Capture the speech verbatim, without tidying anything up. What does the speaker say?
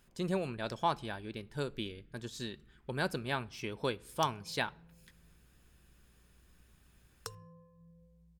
今天我们聊的话题啊有点特别，那就是我们要怎么样学会放下。